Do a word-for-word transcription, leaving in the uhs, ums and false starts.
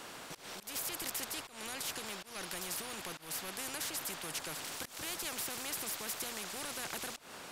К десяти тридцати коммунальщиками был организован подвоз воды на шести точках. Предприятием совместно с властями города отработали